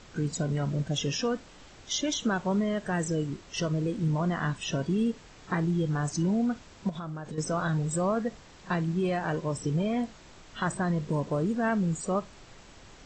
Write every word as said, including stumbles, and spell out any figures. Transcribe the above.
بریتانیا منتشر شد، شش مقام قضایی شامل ایمان افشاری، علی مظلوم، محمد رضا عموزاد، علی القاسمی، حسن بابایی و موسی